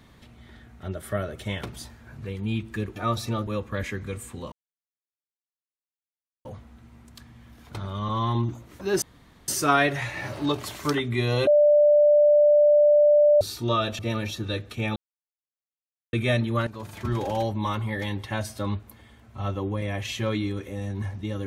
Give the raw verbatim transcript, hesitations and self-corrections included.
on the front of the cams. They need good balancing on oil pressure, good flow. Um, this side looks pretty good. Sludge damage to the cam. Again, you want to go through all of them on here and test them uh, the way I show you in the other